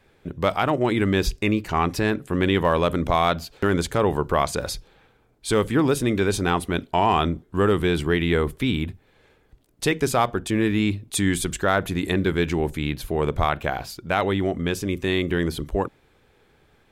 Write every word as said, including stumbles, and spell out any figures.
But I don't want you to miss any content from any of our eleven pods during this cutover process. So if you're listening to this announcement on RotoViz radio feed, take this opportunity to subscribe to the individual feeds for the podcast. That way you won't miss anything during this important.